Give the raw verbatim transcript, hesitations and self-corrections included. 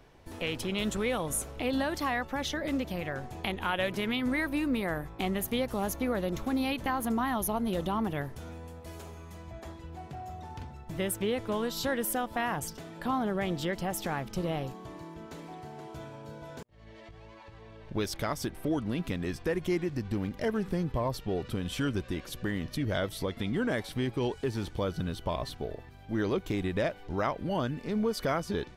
eighteen inch wheels, a low tire pressure indicator, an auto-dimming rear view mirror, and this vehicle has fewer than twenty-eight thousand miles on the odometer. This vehicle is sure to sell fast. Call and arrange your test drive today. Wiscasset Ford Lincoln is dedicated to doing everything possible to ensure that the experience you have selecting your next vehicle is as pleasant as possible. We are located at Route one in Wiscasset.